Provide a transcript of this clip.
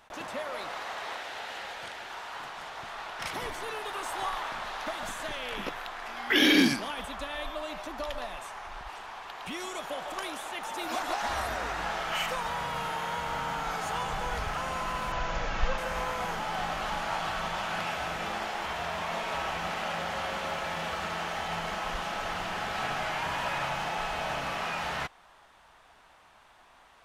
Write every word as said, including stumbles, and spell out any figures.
To Terry. Takes it into the slot. Big save. Slides it diagonally to Gomez. Beautiful three sixty with the power. Scores overtime.